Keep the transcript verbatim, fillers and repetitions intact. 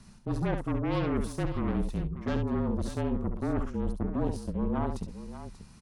is not the way of separating, generally in the same proportion as the bliss of uniting.